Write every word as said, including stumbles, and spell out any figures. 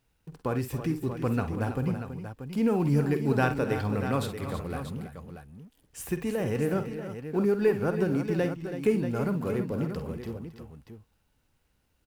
परिस्थिति उत्पन्न हुँदा पनि किन उनीहरूले उदारता देखाउन नसकेका होला? स्थितिलाई हेरेर उनीहरूले रद्द नीतिलाई केही नरम गरे पनि त हुन्थ्यो।